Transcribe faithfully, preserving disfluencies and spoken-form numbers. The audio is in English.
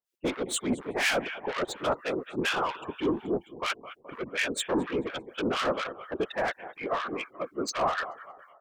King of Sweden had, of course, nothing now to do but to advance from Riga to Narva and attack the army of the Tsar.